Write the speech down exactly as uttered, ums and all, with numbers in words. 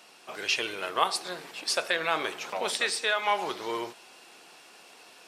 greșelile noastre și s-a terminat meciul. Posesie am avut,